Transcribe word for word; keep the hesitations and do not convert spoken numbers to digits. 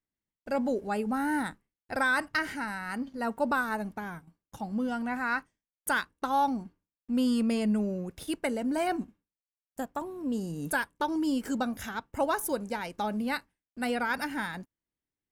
ระบุไว้ว่าร้านอาหารแล้วก็บาร์ต่างๆของเมืองนะคะจะต้องมีเมนูที่เป็นเล่มๆจะต้องมีจะต้องมีคือบังคับเพราะว่าส่วนใหญ่ตอนนี้ในร้านอาหาร